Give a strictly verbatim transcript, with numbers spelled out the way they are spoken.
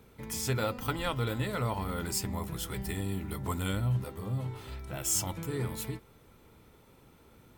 C'est la première de l'année, alors euh, laissez-moi vous souhaiter le bonheur d'abord, la santé ensuite.